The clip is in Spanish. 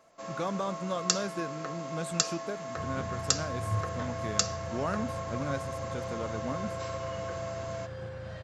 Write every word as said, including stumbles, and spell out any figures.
Gunbound no, no, es de, no es un shooter en primera persona, es como que Worms. ¿Alguna vez escuchaste hablar de Worms?